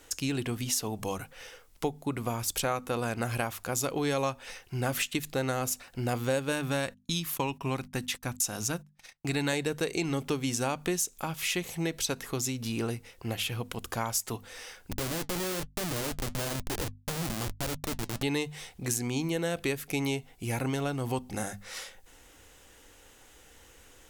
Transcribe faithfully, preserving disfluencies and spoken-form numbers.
lidový soubor. Pokud vás, přátelé, nahrávka zaujala, navštivte nás na w w w tečka i folklor tečka c z, kde najdete i notový zápis a všechny předchozí díly našeho podcastu. K zmíněné pěvkyni Jarmile Novotné.